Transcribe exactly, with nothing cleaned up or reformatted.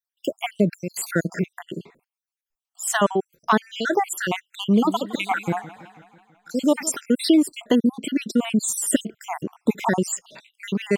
agrees for everybody. So, on the other side, I know that there are other solutions, but we need to be doing something because we're